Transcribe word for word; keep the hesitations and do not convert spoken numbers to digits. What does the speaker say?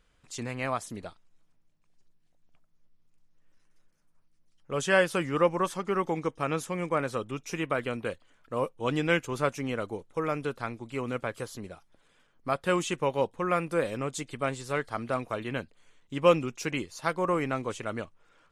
진행해 왔습니다. 러시아에서 유럽으로 석유를 공급하는 송유관에서 누출이 발견돼 원인을 조사 중이라고 폴란드 당국이 오늘 밝혔습니다. 마테우시 버거 폴란드 에너지 기반 시설 담당 관리는 이번 누출이 사고로 인한 것이라며